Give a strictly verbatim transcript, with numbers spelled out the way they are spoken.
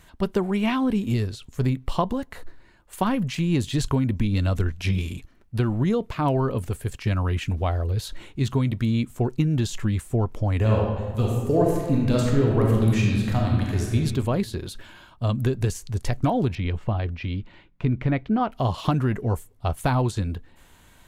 But the reality is, for the public, five G is just going to be another G. The real power of the fifth generation wireless is going to be for Industry four point oh. The fourth industrial revolution is coming because these devices, um, the, this, the technology of five G can connect not a hundred or a thousand